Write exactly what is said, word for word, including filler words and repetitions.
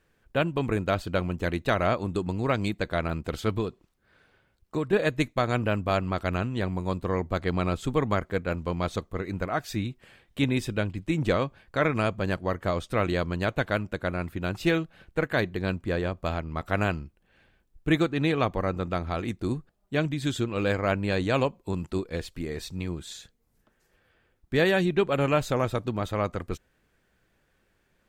dan pemerintah sedang mencari cara untuk mengurangi tekanan tersebut. Kode etik pangan dan bahan makanan yang mengontrol bagaimana supermarket dan pemasok berinteraksi kini sedang ditinjau karena banyak warga Australia menyatakan tekanan finansial terkait dengan biaya bahan makanan. Berikut ini laporan tentang hal itu yang disusun oleh Rania Yalop untuk S B S News. Biaya hidup adalah salah satu masalah terbesar